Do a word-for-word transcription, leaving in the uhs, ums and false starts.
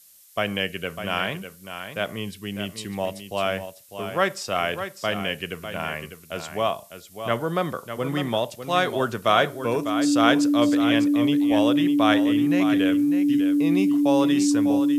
by negative by nine. Negative nine. That means we that need means to multiply, need to multiply the right side, the right side by negative by nine negative as well. As well. Now remember, now when, remember we multiply when we or divide or both divide sides of an inequality by a negative, the inequality symbol